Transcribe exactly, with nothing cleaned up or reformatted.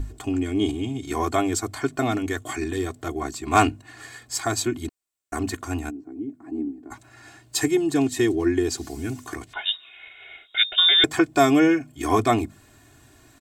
대통령이 여당에서 탈당하는 게 관례였다고 하지만 사실 이 바람직한 현상이 아닙니다. 책임 정치의 원리에서 보면 그렇죠. 탈당을 여당이